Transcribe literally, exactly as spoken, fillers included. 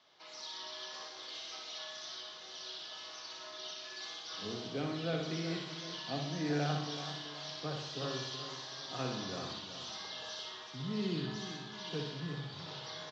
Ugam Labi Amira Pasal Allah. Ni,